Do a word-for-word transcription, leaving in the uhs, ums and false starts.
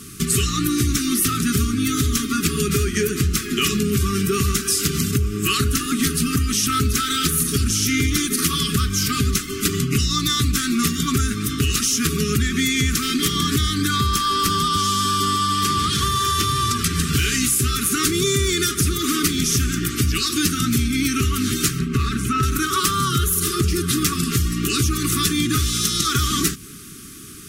زانو زد دنیا به بالای دماوندات فردای تو روشن‌تر از خورشید خواهد شد مانند نام عاشقانه بی همانندات ای سرزمین تو همیشه جاودان ایران هر ذره از خاک تو با جان خریدار